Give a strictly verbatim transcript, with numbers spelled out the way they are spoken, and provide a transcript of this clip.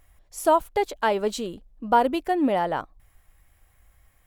सॉफ्टटचऐवजी barbican मिळाला.